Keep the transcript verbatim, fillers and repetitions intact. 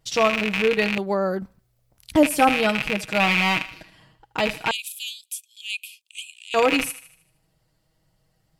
strongly rooted in the Word. As some young kids growing up, I, I felt like I already